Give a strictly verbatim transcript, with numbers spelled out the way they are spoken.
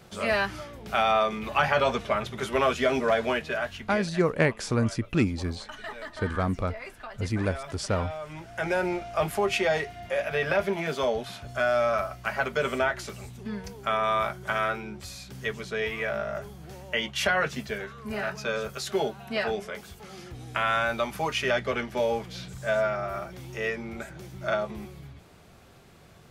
So, yeah. Um, I had other plans because when I was younger, I wanted to actually be As Your Excellency pleases, said Vampa as he left the cell. Um, and then, unfortunately, I, at eleven years old, uh, I had a bit of an accident. Mm. Uh, and it was a, uh, a charity do yeah. at a, a school, yeah. of all things. And unfortunately, I got involved uh, in... Um,